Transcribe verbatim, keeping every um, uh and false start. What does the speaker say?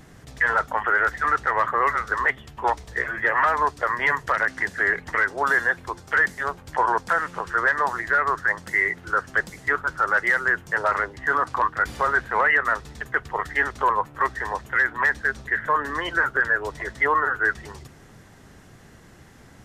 en la Confederación de Trabajadores de México el llamado también para que se regulen estos precios. Por lo tanto, se ven obligados en que las peticiones salariales en las revisiones contractuales se vayan al siete por ciento en los próximos tres meses, que son miles de negociaciones de sindicatos